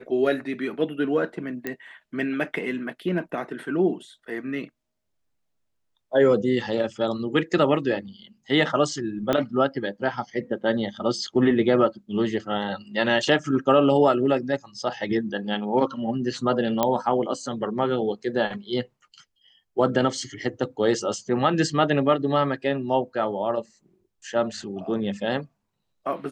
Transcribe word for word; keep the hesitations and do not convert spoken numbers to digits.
ووالدي بيقبضوا دلوقتي من من مك... الماكينه بتاعت الفلوس، فاهمني؟ ايوه دي حقيقه فعلا. وغير كده برضو يعني هي خلاص البلد دلوقتي بقت رايحه في حته تانية، خلاص كل اللي جاي بقى تكنولوجيا. ف يعني انا شايف القرار اللي هو قاله لك ده كان صح جدا يعني. وهو كمهندس مدني ان هو حاول اصلا برمجه، هو كده يعني ايه، ودى نفسه في الحته الكويسه. اصل مهندس مدني برضو مهما كان موقع وقرف وشمس اه ودنيا، فاهم؟ اه